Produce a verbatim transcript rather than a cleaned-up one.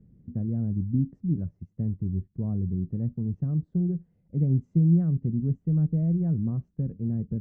italiana di Bixby, l'assistente virtuale dei telefoni Samsung, ed è insegnante di queste materie al Master in Hyper